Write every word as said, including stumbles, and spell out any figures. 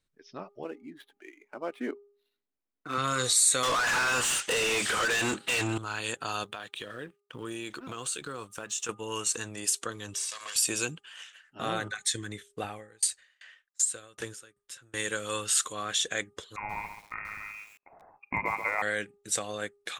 It's not what it used to be. How about you? Uh, so I have a garden in my uh, backyard. We g- Oh. mostly grow vegetables in the spring and summer season. Uh, Ah. Not too many flowers. So things like tomato, squash, eggplant, is all like